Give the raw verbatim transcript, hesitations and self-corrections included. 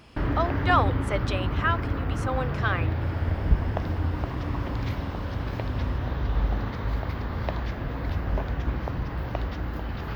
Oh, don't, said Jane. How can you be so unkind?